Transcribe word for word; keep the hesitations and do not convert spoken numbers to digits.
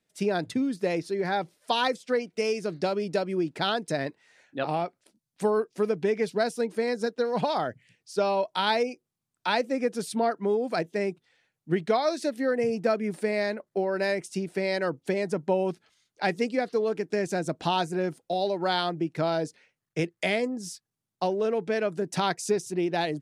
T on Tuesday. So you have five straight days of W W E content yep. uh, for, for the biggest wrestling fans that there are. So I, I think it's a smart move. I think regardless if you're an A E W fan or an N X T fan or fans of both, I think you have to look at this as a positive all around because it ends a little bit of the toxicity that is